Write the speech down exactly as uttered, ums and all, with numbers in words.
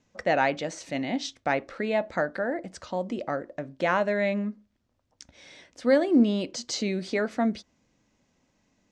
that I just finished by Priya Parker. It's called The Art of Gathering. It's really neat to hear from people